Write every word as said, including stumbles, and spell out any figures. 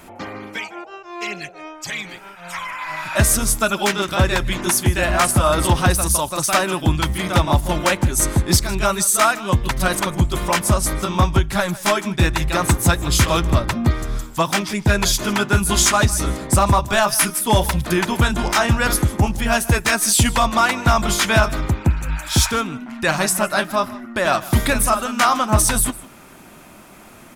Es ist deine Runde drei, der Beat ist wie der erste, also heißt das auch, dass deine Runde wieder mal von wack ist. Ich kann gar nicht sagen, ob du teils mal gute Fronts hast, denn man will keinem folgen, der die ganze Zeit nur stolpert. Warum klingt deine Stimme denn so scheiße? Sag mal, Berf, sitzt du auf dem Dildo, wenn du einrappst? Und wie heißt der, der sich über meinen Namen beschwert? Stimmt, der heißt halt einfach Berf. Du kennst alle Namen, hast ja super